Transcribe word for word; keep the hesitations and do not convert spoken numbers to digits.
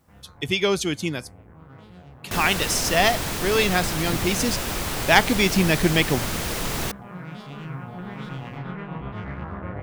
if he goes to a team that's kind of set, really, and has some young pieces, that could be a team that could make a